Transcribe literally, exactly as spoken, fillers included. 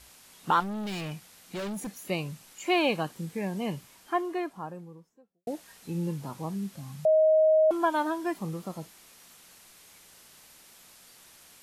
막내, 연습생, 최애 같은 표현은 한글 발음으로 쓰고 읽는다고 합니다. 천만한 한글 전도사가